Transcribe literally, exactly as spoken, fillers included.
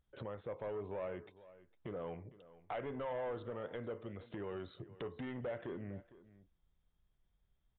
to myself, I was like, you know, I didn't know I was going to end up in the Steelers, but being back in